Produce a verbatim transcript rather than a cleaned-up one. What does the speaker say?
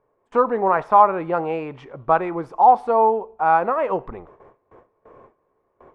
disturbing when I saw it at a young age, but it was also uh, an eye-opening.